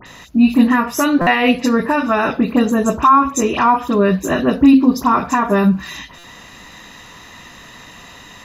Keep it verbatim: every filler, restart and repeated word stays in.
You can have Sunday to recover because there's a party afterwards at the People's Park Tavern.